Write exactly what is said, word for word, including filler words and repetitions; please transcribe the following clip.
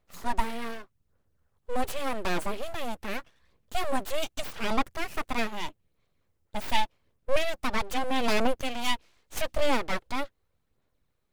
خدایا، مجھے اندازہ ہی نہیں تھا کہ مجھے اس حالت کا خطرہ ہے۔ اسے میری توجہ میں لانے کے لیے شکریہ ڈاکٹر۔